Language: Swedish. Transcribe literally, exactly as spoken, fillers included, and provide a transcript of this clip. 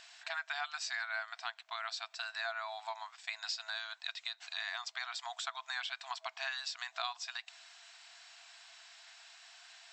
kan inte heller se det med tanke på hur det har sett tidigare och var man befinner sig nu. Jag tycker att en spelare som också har gått ner sig, Thomas Partey, som inte alls är lika